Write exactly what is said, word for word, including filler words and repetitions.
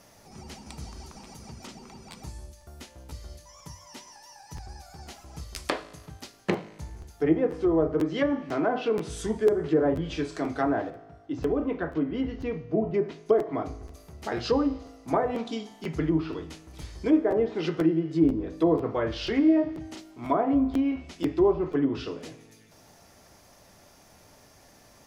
Приветствую вас, друзья, на нашем супергероическом канале. И сегодня, как вы видите, будет Пэкман. Большой, маленький и плюшевый. Ну и, конечно же, привидения. Тоже большие, маленькие и тоже плюшевые.